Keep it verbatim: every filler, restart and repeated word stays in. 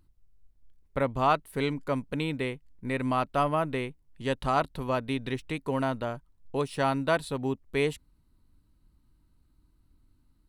ਪ੍ਰਭਾਤ film company ਦੇ ਨਿਰਮਾਤਾਵਾਂ ਦੇ ਯਥਾਰਥਵਾਦੀ ਦ੍ਰਿਸ਼ਟੀਕੋਣਾਂ ਦਾ ਉਹ ਸ਼ਾਨਦਾਰ ਸਬੂਤ ਪੇਸ਼